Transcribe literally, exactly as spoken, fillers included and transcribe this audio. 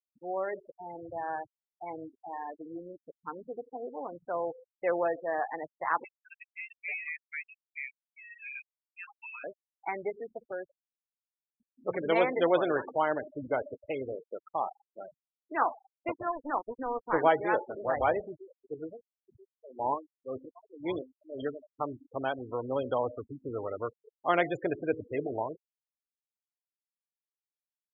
boards and uh, and uh, the unions to come to the table, and so there was a, an establishment. And this is the first. Okay, but there, was, there wasn't a requirement for you guys to pay those their costs, right? No, there's no, no, there's no requirement. So why do it? Why, why did you do it? Because it's so long. Those unions, you know, you're going to come come at me for a million dollars for pizzas or whatever. Aren't I just going to sit at the table long?